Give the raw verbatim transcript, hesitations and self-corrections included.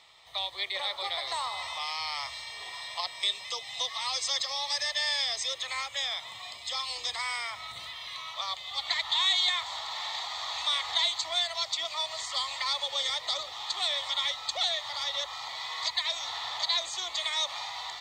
ก็พื้นที่ได้เบอร์หนึ่งมาอดมินตุกมุกเอาเสือจมองไอ้เนี่ยเนี่ยเสือชนะเนี่ยจ้องกันท่าว่าปัดได้ไอ้ยังมาได้ช่วยเราเชื่อเขาสองดาวมาบ่อยๆตื่นช่วยมาได้ช่วยมาได้เด็ดกระไดกระไดเสือชนะ